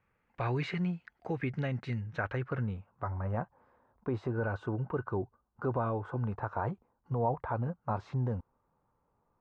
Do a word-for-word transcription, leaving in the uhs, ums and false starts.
बावैसोनि Covid nineteen जाथायफोरनि बांनाया बैसोगोरा सुबुंफोरखौ गोबाव समनि थाखाय न'आव थानो नारसिनदों।